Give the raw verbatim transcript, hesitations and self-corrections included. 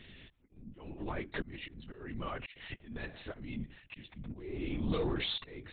don't like commissions very much, and that's, I mean, just way lower stakes